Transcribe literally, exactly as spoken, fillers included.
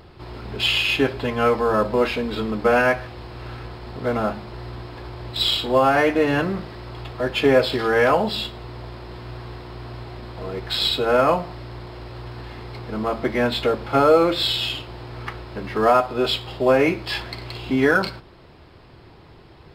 Just shifting over our bushings in the back. We're going to slide in our chassis rails like so. Get them up against our posts and drop this plate here.